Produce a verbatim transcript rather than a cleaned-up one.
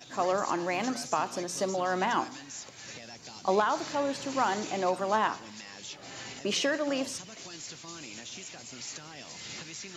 color on random spots in a similar amount. Allow the colors to run and overlap. Be sure to leave